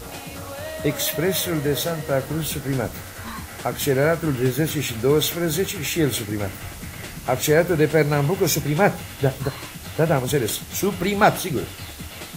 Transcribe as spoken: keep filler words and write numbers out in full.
Expresul de Santa Cruz suprimat. Acceleratul de zece și doisprezece și el suprimat. Acceleratul de Pernambuco suprimat. Da, da, da, da, am înțeles. Suprimat, sigur.